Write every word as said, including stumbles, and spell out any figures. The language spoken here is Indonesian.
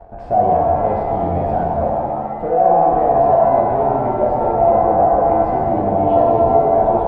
Saya, Reski Mesanto, Saudara Menteri Kesehatan Menteri tujuh belas dari tiga puluh empat provinsi di Indonesia itu kasus